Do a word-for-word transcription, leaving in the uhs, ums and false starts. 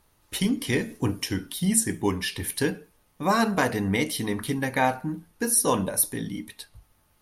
Pinke und türkise Buntstifte waren bei den Mädchen im Kindergarten besonders beliebt.